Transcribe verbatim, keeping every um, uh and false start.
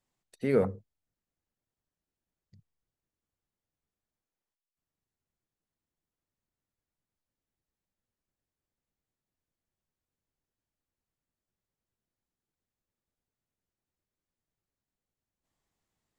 Figo.